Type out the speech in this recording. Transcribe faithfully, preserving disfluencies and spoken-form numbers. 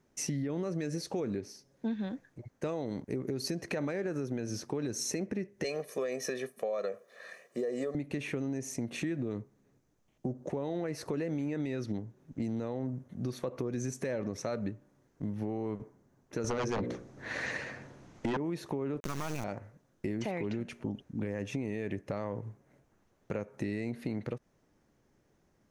influenciam nas minhas escolhas. Uhum. Então, eu, eu sinto que a maioria das minhas escolhas sempre tem influências de fora. E aí eu me questiono nesse sentido o quão a escolha é minha mesmo e não dos fatores externos, sabe? Vou trazer um exemplo. Eu escolho trabalhar. Eu certo. escolho, tipo, ganhar dinheiro e tal. Pra ter, enfim, pra